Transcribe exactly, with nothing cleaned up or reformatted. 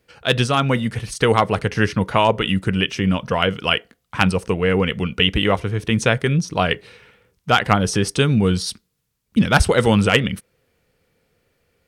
a design where you could still have like a traditional car, but you could literally not drive, like hands off the wheel, and it wouldn't beep at you after fifteen seconds. Like that kind of system was, you know, that's what everyone's aiming for.